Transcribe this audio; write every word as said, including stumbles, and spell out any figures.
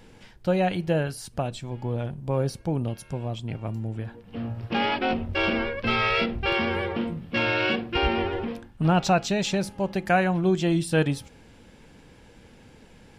To ja idę spać w ogóle, bo jest północ, poważnie wam mówię. Na czacie się spotykają ludzie i serii